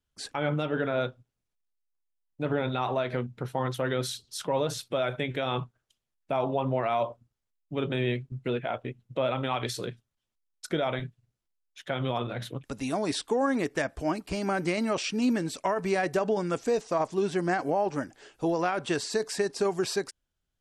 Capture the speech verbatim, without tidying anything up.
I mean, I'm never gonna never gonna not like a performance where I go scoreless, but I think um, that one more out would have made me really happy. But I mean, obviously, it's a good outing. Just kind of move on to the next one. But the only scoring at that point came on Daniel Schneeman's R B I double in the fifth off loser Matt Waldron, who allowed just six hits over six.